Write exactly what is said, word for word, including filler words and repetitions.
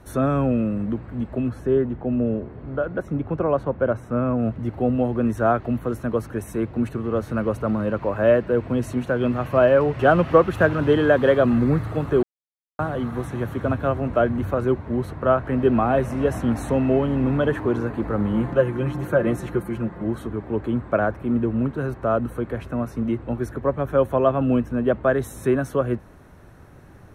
do, de como ser, de como da, assim, de controlar sua operação, de como organizar, como fazer esse negócio crescer, como estruturar seu negócio da maneira correta. Eu conheci o Instagram do Rafael, já no próprio Instagram dele ele agrega muito conteúdo e você já fica naquela vontade de fazer o curso para aprender mais, e assim, somou inúmeras coisas aqui para mim. Uma das grandes diferenças que eu fiz no curso, que eu coloquei em prática e me deu muito resultado, foi questão assim de uma coisa que o próprio Rafael falava muito, né, de aparecer na sua rede